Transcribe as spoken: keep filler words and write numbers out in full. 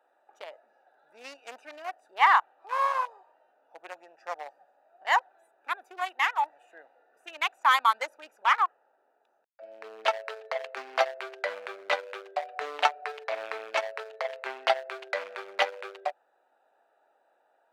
Shit. The internet? Yeah. Hope we don't get in trouble. Well, kind of too late now. That's true. See you next time on This Week's Wow.